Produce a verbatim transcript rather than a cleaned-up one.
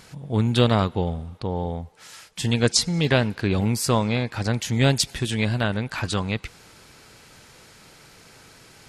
온전하고 또 주님과 친밀한 그 영성의 가장 중요한 지표 중에 하나는 가정의